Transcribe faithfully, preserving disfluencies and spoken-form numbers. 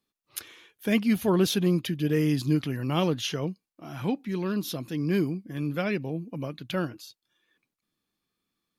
Thank you for listening to today's Nuclear Knowledge Show. I hope you learned something new and valuable about deterrence.